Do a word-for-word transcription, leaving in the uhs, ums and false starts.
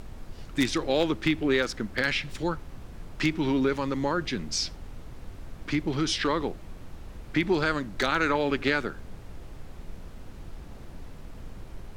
These are all the people he has compassion for. People who live on the margins. People who struggle. People who haven't got it all together.